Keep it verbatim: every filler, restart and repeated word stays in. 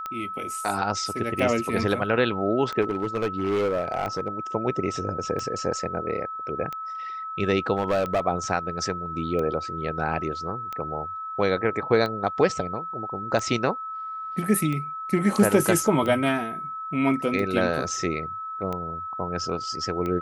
y pues Ah, eso, se qué le acaba triste, el porque se le tiempo. malora el bus, creo que el bus no lo lleva. Ah, eso era muy- fue muy triste esa, esa- esa- esa escena de aventura. Y de ahí cómo va, va avanzando en ese mundillo de los millonarios, ¿no? Como juega, creo que juegan, apuestan, ¿no? Como con un casino. Creo que sí, creo que justo Claro, un así es como casino. gana un montón de tiempo. Sí, con, con eso sí se vuelve